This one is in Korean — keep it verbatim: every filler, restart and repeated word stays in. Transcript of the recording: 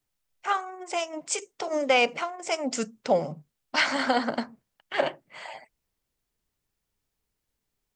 평생 치통 대 평생 두통.